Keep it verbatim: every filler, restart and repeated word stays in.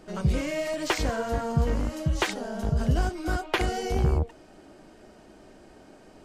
I'm here to show